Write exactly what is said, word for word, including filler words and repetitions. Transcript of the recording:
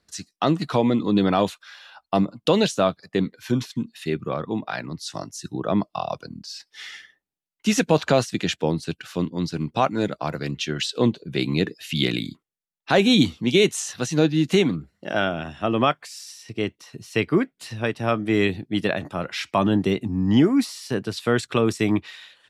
angekommen und nehmen auf am Donnerstag, dem fünften Februar um einundzwanzig Uhr am Abend. Dieser Podcast wird gesponsert von unseren Partnern Arventures und Wenger Fieli. Hi Guy, wie geht's? Was sind heute die Themen? Ja, hallo Max, geht sehr gut. Heute haben wir wieder ein paar spannende News. Das First Closing